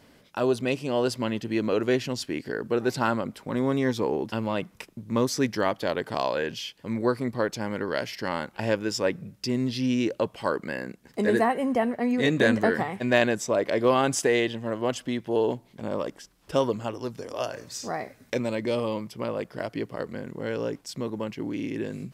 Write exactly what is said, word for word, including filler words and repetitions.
I was making all this money to be a motivational speaker, but at the time I'm twenty-one years old. I'm like mostly dropped out of college. I'm working part-time at a restaurant. I have this like dingy apartment. And that is that in Denver? Are you in Denver? Okay. And then it's like I go on stage in front of a bunch of people and I like tell them how to live their lives. Right. And then I go home to my like crappy apartment where I like smoke a bunch of weed and